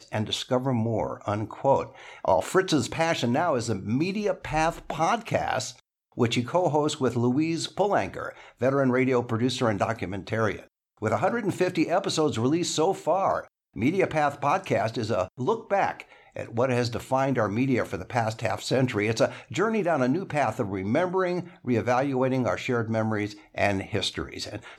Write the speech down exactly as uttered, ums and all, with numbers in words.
and discover more, unquote. Well, Fritz's passion now is a Media Path podcast, which he co-hosts with Louise Pulanker, veteran radio producer and documentarian. With one hundred fifty episodes released so far, Media Path Podcast is a look back at what has defined our media for the past half century. It's a journey down a new path of remembering, reevaluating our shared memories and histories. And